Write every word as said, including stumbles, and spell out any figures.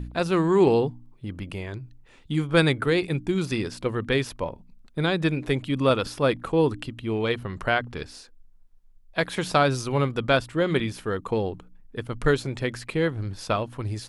"As a rule," he began, "you've been a great enthusiast over baseball, and I didn't think you'd let a slight cold keep you away from practice. Exercise is one of the best remedies for a cold, if a person takes care of himself when he's